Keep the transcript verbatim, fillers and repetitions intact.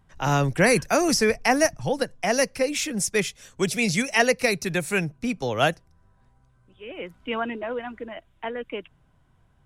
Um, great. Oh, so alle- hold it, allocation special, which means you allocate to different people, right? Yes. Do you want to know when I'm going to allocate